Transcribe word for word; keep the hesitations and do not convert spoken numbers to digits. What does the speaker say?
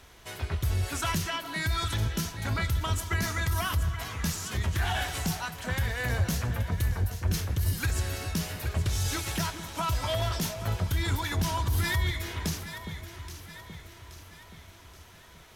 'Cause I got music to make my spirit rock. Say yes, I can. Listen, you got the power. Be who you want to be.